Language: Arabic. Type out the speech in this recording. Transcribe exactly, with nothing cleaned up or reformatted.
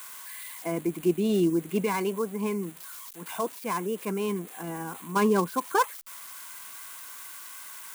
آه بتجيبيه وتجيبي عليه جوز هند وتحطي عليه كمان آه ميه وسكر،